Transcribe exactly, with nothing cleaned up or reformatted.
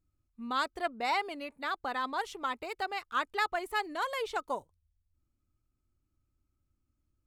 માત્ર બે મિનિટના પરામર્શ માટે તમે આટલા પૈસા ન લઈ શકો!